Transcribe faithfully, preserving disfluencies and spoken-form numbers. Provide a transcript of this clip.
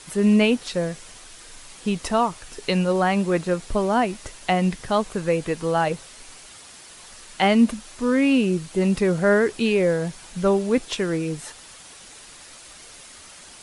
in nature. He talked in the language of polite and cultivated life, and breathed into her ear the witcheries